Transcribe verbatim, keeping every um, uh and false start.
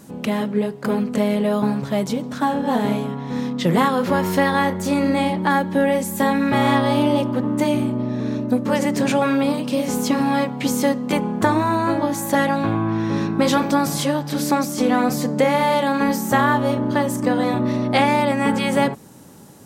Câble quand elle rentrait du travail, je la revois faire à dîner, appeler sa mère et l'écouter, nous poser toujours mille questions et puis se détendre au salon. Mais j'entends surtout son silence, d'elle on ne savait presque rien, elle ne disait